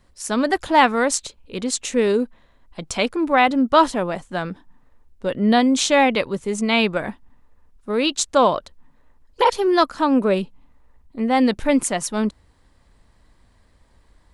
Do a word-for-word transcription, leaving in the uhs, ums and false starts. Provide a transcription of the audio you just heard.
Some of the cleverest, it is true, had taken bread and butter with them, but none shared it with his neighbour, for each thought, "Let him look hungry, and then the princess won't